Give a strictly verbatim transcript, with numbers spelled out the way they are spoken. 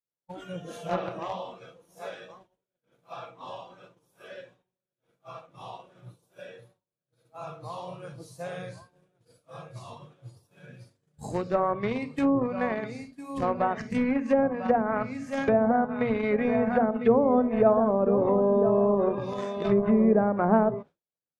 خدا میدونه تا وقتی زندم به هم میریزم دنیا رو، میگیرم حق